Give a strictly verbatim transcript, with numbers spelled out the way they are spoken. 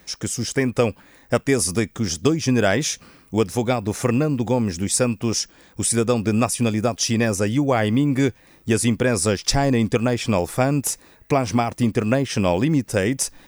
Os que sustentam a tese de que os dois generais, o advogado Fernando Gomes dos Santos, o cidadão de nacionalidade chinesa Yu Aiming e as empresas China International Fund, Plasmart International Limited